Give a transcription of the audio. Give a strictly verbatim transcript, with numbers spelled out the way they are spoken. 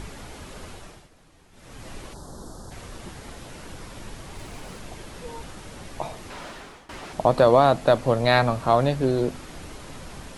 อ๋อแต่ว่าแต่ผลงานของเขานี่คือ